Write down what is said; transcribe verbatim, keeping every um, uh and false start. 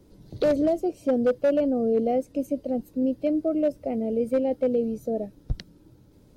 Es la sección de telenovelas que se transmiten por los canales de la televisora.